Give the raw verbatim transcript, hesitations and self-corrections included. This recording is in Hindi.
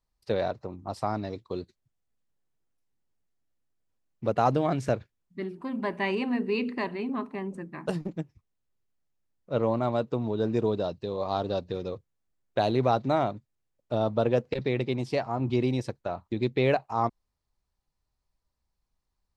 तो यार तुम, आसान है बिल्कुल। बता दूं आंसर? बिल्कुल बताइए, मैं वेट कर रही हूँ आपके आंसर का। रोना मत, तुम वो जल्दी रो जाते हो, हार जाते हो तो। पहली बात ना, अ, बरगद के पेड़ के नीचे आम गिर ही नहीं सकता, क्योंकि पेड़ आम